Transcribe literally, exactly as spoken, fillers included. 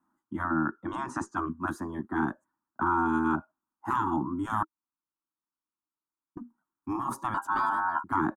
Your immune system lives in your gut. Uh, hell, your most of the time, gut.